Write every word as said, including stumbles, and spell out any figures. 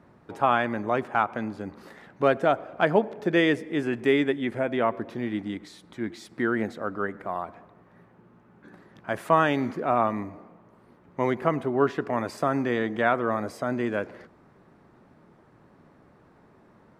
the time and life happens. And But uh, I hope today is, is a day that you've had the opportunity to, ex- to experience our great God. I find um, when we come to worship on a Sunday and gather on a Sunday that